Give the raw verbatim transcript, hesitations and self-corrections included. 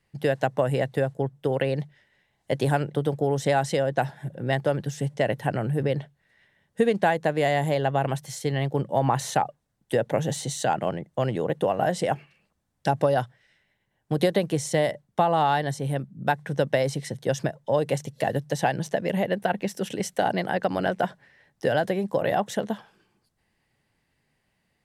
työtapoihin ja työkulttuuriin. Että ihan tutun kuuluisia asioita. Meidän toimitussihteerithän on hyvin, hyvin taitavia ja heillä varmasti siinä niin kuin omassa työprosessissaan on, on juuri tuollaisia tapoja. Mutta jotenkin se palaa aina siihen back to the basics, että jos me oikeasti käytettäisiin aina sitä virheiden tarkistuslistaa, niin aika monelta työläältäkin korjaukselta